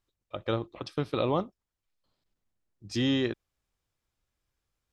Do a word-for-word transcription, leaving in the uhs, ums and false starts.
بعد كده تحطي فلفل الوان. دي